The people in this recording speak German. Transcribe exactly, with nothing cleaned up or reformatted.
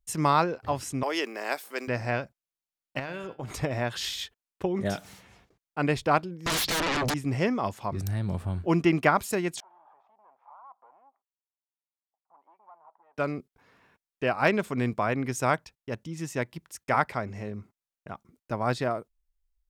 Mal aufs Neue nervt, wenn der Herr R und der Herr Sch. Punkt ja. an der Startlinie diesen Helm aufhaben. Diesen Helm aufhaben. Und den gab es ja jetzt dann der eine von den beiden gesagt, ja, dieses Jahr gibt es gar keinen Helm. Ja, da war ich ja